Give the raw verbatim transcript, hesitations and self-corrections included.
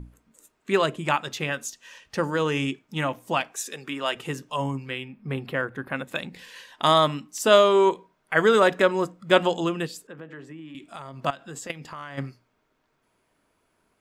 feel like he got the chance to really, you know, flex and be like his own main main character kind of thing. Um, so I really liked Gun- Gunvolt Illuminous Avenger Z, um, but at the same time,